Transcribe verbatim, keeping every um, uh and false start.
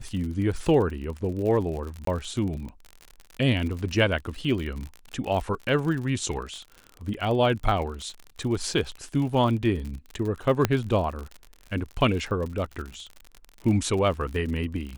with you the authority of the warlord of Barsoom, and of the Jeddak of Helium, to offer every resource of the allied powers to assist Thuvon Din to recover his daughter and to punish her abductors, whomsoever they may be.